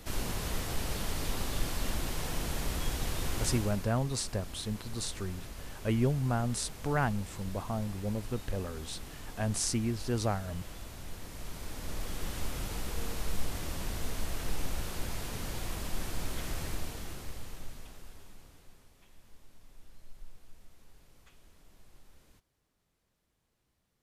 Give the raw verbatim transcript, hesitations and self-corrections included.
As he went down the steps into the street, a young man sprang from behind one of the pillars and seized his arm.